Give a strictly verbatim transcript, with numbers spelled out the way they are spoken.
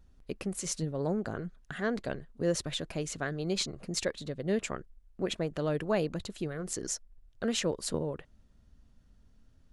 It consisted of a long gun, a handgun, with a special case of ammunition constructed of inertron, which made the load weigh but a few ounces, and a short sword.